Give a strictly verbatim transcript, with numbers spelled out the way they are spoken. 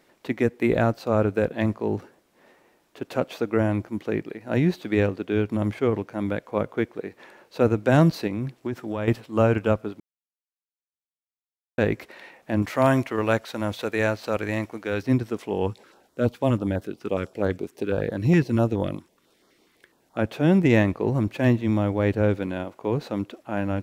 to get the outside of that ankle to touch the ground completely. I used to be able to do it, and I'm sure it'll come back quite quickly. So the bouncing with weight loaded up as take and trying to relax enough so the outside of the ankle goes into the floor, that's one of the methods that I played with today. And here's another one. I turn the ankle, I'm changing my weight over now, of course, I'm t and I